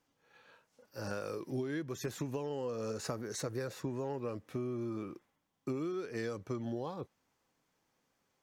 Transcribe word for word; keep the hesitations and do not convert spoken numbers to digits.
euh, Oui, bah c'est souvent, euh, ça, ça vient souvent d'un peu eux et un peu moi.